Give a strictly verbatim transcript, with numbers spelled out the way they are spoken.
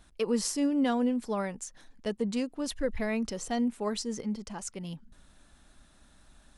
It was soon known in Florence that the Duke was preparing to send forces into Tuscany.